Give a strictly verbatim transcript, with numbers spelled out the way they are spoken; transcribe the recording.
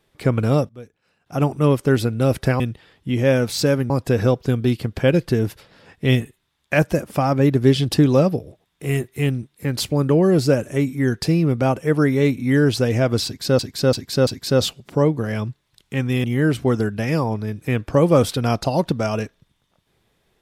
coming up, but I don't know if there's enough talent. You have seven to help them be competitive in, at that five A Division two level. And, and, and Splendora is that eight-year team. About every eight years, they have a success, success, success, successful program. And then years where they're down, and, and Provost and I talked about it.